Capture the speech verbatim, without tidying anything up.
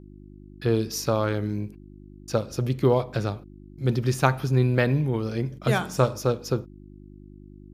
Øh, så, øhm, så, så vi gjorde, altså, men det blev sagt på sådan en mandemåde, ikke? Og ja. så, så, så, så